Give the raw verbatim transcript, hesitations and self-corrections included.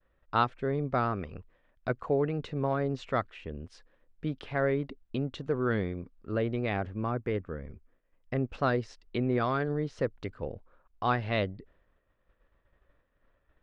after embalming, according to my instructions, be carried into the room leading out of my bedroom, and placed in the iron receptacle I had